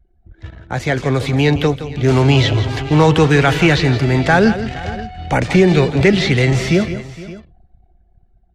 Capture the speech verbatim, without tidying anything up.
hacia el conocimiento de uno mismo, una autobiografía sentimental partiendo del silencio